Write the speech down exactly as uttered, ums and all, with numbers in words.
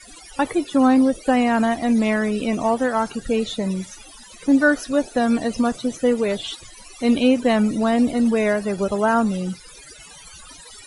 I could join with Diana and Mary in all their occupations, converse with them as much as they wished, and aid them when and where they would allow me.